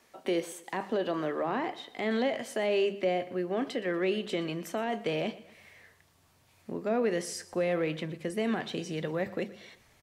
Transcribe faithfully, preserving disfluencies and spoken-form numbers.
this applet on the right, and let's say that we wanted a region inside there. We'll go with a square region because they're much easier to work with.